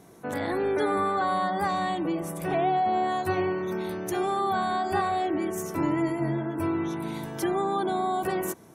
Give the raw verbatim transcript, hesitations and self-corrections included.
Denn du allein bist herrlich, du allein bist würdig, du nur bist